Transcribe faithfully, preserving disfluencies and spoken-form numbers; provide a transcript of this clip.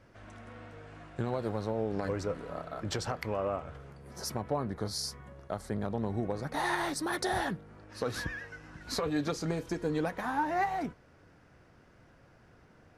You know what? It was all like. Or is that, uh, it just happened like that? That's my point, because I think I don't know who was like, "Hey, it's my turn." So, so you just lift it and you're like, "Ah, hey."